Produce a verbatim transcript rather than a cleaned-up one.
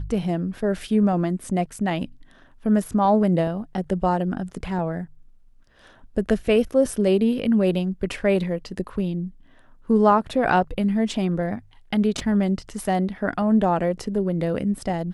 to him for a few moments next night from a small window at the bottom of the tower. But the faithless lady-in-waiting betrayed her to the queen, who locked her up in her chamber and determined to send her own daughter to the window instead.